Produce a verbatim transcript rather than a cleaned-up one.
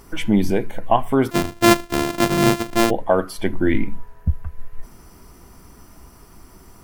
Church Music offers a liberal arts degree.